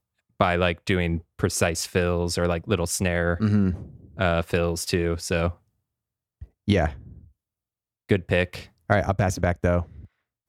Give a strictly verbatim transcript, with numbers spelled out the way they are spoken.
by like doing precise fills or like little snare mm-hmm. uh, fills too. So yeah, good pick. All right, I'll pass it back though.